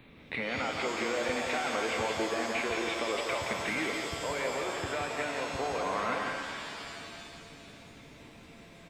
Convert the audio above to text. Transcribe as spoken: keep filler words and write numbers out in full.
Ken, I told you that any time. I just want to be damn sure these fellas talking to you. Oh, yeah, well, this is our general board. All right.